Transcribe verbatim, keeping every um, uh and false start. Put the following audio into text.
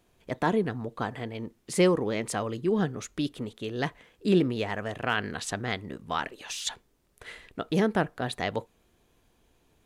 ja tarinan mukaan hänen seurueensa oli juhannuspiknikillä Ilmijärven rannassa männyn varjossa. No ihan tarkkaan sitä ei voi